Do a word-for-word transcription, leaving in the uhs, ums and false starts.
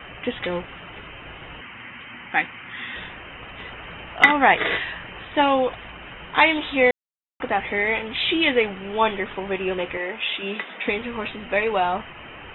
Just go. Fine. Alright, so I am here to talk about her, and she is a wonderful video maker. She trains her horses very well.